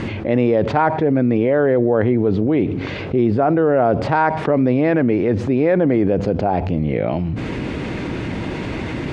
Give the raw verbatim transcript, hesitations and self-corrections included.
and he attacked him in the area where he was weak. He's under attack from the enemy. It's the enemy that's attacking you.